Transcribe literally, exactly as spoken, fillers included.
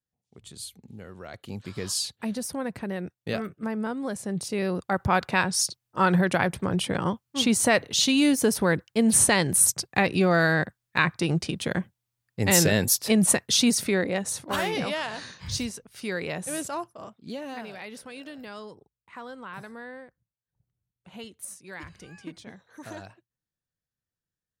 which is nerve-wracking because I just want to cut in. Yeah. My mom listened to our podcast on her drive to Montreal. Hmm. She said she used this word incensed at your acting teacher. Incensed. Inc- she's furious for I, you. Yeah. She's furious. It was awful. Yeah. Anyway, I just want you to know Helen Latimer hates your acting teacher. uh,